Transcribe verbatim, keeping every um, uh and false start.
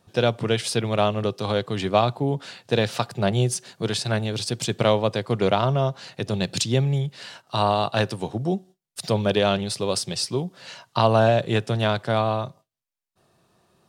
teda půjdeš v sedm ráno do toho jako živáku, který je fakt na nic, budeš se na ně prostě připravovat jako do rána, je to nepříjemný a, a je to o hubu v tom mediálním slova smyslu, ale je to nějaká